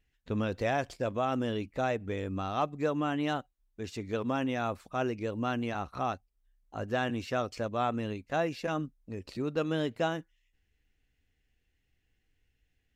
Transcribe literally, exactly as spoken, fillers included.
זאת אומרת, היה צבא אמריקאי במערב גרמניה, ושגרמניה הפכה לגרמניה אחת, עדיין נשאר צבא אמריקאי שם, ציוד אמריקאי,